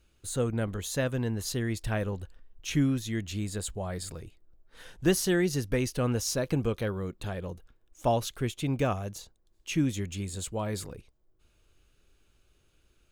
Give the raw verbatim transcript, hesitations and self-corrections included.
Episode number seven in the series titled Choose Your Jesus Wisely. This series is based on the second book I wrote titled False Christian Gods, Choose Your Jesus Wisely.